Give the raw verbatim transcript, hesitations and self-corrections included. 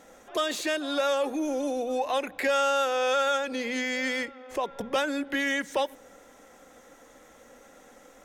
طش له أركاني فاقبل بفضل